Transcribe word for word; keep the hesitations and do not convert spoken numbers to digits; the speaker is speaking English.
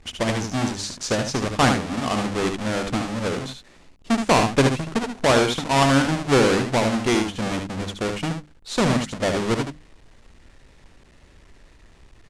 by his easy success as a highwayman on a great maritime roads, he thought that if he could acquire some honor and glory while engaged in making his fortune, so much the better would it